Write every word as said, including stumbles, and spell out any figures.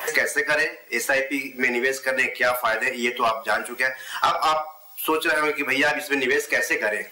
कैसे करें, एसआईपी में निवेश करने क्या फायदे, ये तो आप जान चुके हैं। अब आप सोच रहे होंगे कि भैया अब इसमें निवेश कैसे करें।